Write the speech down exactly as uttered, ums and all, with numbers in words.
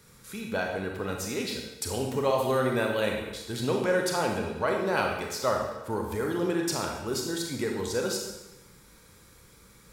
feedback on your pronunciation. Don't put off learning that language. There's no better time than right now to get started. For a very limited time, listeners can get Rosetta...